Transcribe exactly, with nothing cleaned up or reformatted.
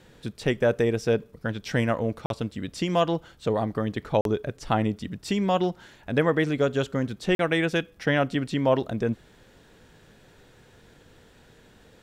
To take that data set, we're going to train our own custom G P T model. So I'm going to call it a tiny G P T model. And then we're basically just going to take our data set, train our G P T model, and then